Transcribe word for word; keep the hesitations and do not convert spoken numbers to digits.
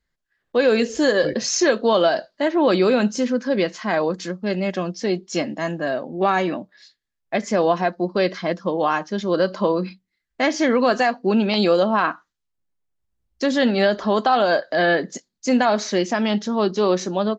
我有一次会试过了，但是我游泳技术特别菜，我只会那种最简单的蛙泳，而且我还不会抬头蛙，就是我的头。但是如果在湖里面游的话，就是你的头到了呃进进到水下面之后，就什么都